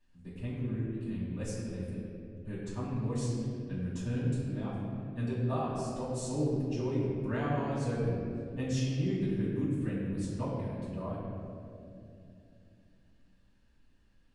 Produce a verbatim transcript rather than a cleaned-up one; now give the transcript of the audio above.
The kangaroo became less effective. Her tongue moistened and returned to the mouth, and at last Dot saw with joy the brown eyes open, and she knew that her good friend was not going to die.